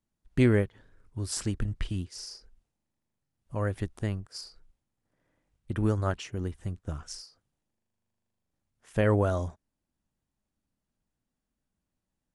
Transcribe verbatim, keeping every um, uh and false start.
spirit will sleep in peace, or if it thinks, it will not surely think thus. Farewell.